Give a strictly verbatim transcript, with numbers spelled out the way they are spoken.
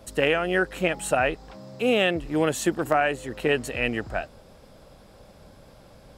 stay on your campsite, and you want to supervise your kids and your pet.